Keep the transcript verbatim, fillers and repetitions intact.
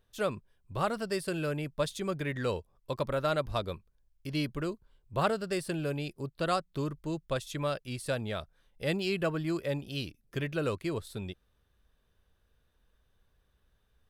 రాష్ట్రం భారతదేశంలోని పశ్చిమ గ్రిడ్లో ఒక ప్రధాన భాగం, ఇది ఇప్పుడు భారతదేశంలోని ఉత్తర, తూర్పు, పశ్చిమ, ఈశాన్య ఎన్ఈడబ్ల్యూఎన్ఈ గ్రిడ్లలోకి వస్తుంది.